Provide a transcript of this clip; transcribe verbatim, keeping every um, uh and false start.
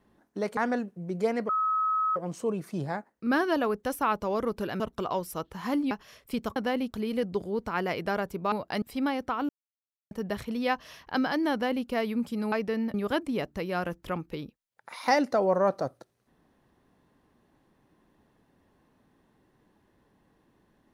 لكن عمل بجانب عنصري فيها. ماذا لو اتسع تورط الشرق الأوسط؟ هل في تقدير ذلك قليل الضغوط على إدارة بايدن فيما يتعلق الداخلية، أم أن ذلك يمكن بايدن أن يغذي التيار الترامبي؟ حال تورطت